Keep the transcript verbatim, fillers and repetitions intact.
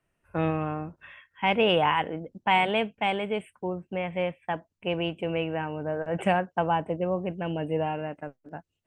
हाँ। अरे यार, पहले पहले जो स्कूल्स में ऐसे सबके बीच में एग्जाम होता था, अच्छा सब आते थे, वो कितना मजेदार रहता था।